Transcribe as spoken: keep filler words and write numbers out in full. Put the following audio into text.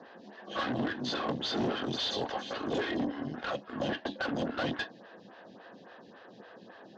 Hundreds of cylinders of flame lit at night.